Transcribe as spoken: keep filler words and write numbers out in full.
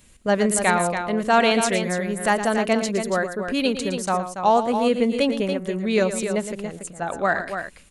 Levin scowled, and without answering her, he sat down again to his work, repeating to himself all that he had been thinking of the real significance of that work.